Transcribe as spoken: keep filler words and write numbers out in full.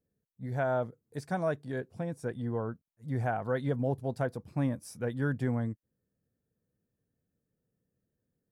you have, it's kind of like your plants that you are, you have, right? You have multiple types of plants that you're doing.